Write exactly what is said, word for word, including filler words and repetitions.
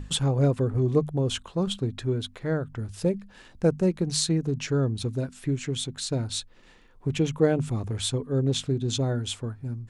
Those, however, who look most closely to his character think that they can see the germs of that future success which his grandfather so earnestly desires for him.